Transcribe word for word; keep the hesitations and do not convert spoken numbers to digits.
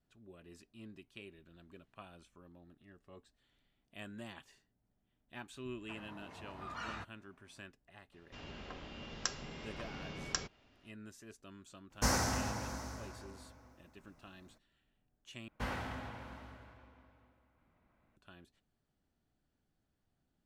to what is indicated. And I'm going to pause for a moment here, folks. And that, absolutely in a nutshell, was one hundred percent accurate. The gods in the system sometimes change places at different times. Change times.